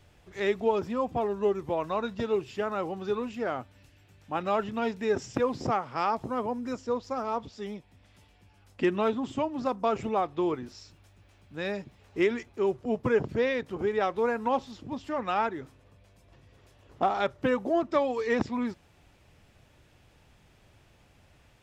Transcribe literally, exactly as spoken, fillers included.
É igualzinho eu falo, Lorival, na hora de elogiar, nós vamos elogiar. Mas na hora de nós descer o sarrafo, nós vamos descer o sarrafo, sim. Porque nós não somos abajuladores, né? Ele, o, o prefeito, o vereador, é nossos funcionários. Ah, pergunta esse Luiz